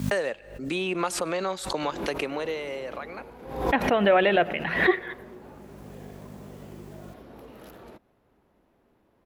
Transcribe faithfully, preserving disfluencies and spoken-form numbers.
de ver, vi más o menos como hasta que muere Ragnar. Hasta donde vale la pena.